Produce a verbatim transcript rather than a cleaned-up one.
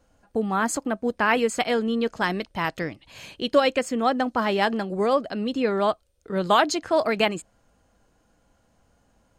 Pumasok na po tayo sa El Niño climate pattern. Ito ay kasunod ng pahayag ng World Meteorological Organization